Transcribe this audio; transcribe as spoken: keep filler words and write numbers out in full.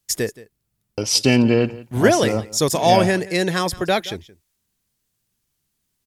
it. Sten did. Really? So it's all in in-house production.